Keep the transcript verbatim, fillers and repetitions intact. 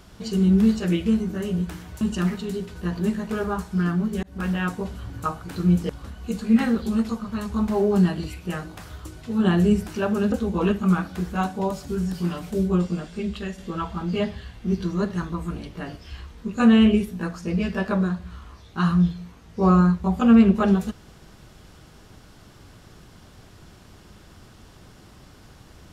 Chenye cha bei ghali zaidi cha ambacho kitatumika tu labda mara moja, baada hapo hakutumii. Kitu kingine unaweza kufanya kwamba uwe na list yako. Uwe na list, labda unaweza tu kuoleka marafiki zako, siku hizi kuna Google, kuna Pinterest, wanakuambia vitu vyote ambavyo unahitaji. Ukiwa na list itakusaidia hata kama um, kwa kwa mfano mimi nilikuwa ninafanya